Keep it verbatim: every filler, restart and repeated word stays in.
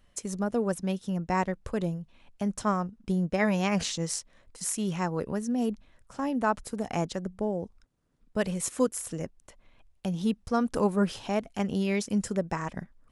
His mother was making a batter pudding, and Tom, being very anxious to see how it was made, climbed up to the edge of the bowl. But his foot slipped, and he plumped over head and ears into the batter.